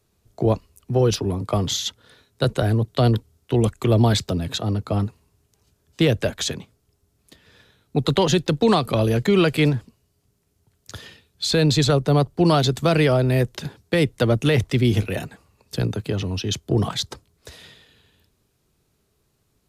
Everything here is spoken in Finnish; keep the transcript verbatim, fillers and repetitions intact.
Kua voisulan kanssa. Tätä en ole tainnut tulla kyllä maistaneeksi ainakaan tietääkseni. Mutta to, sitten punakaalia kylläkin. Sen sisältämät punaiset väriaineet peittävät lehtivihreän. Sen takia se on siis punaista.